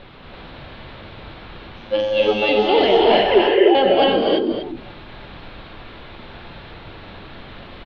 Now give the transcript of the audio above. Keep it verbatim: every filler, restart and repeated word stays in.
Спасибо большое.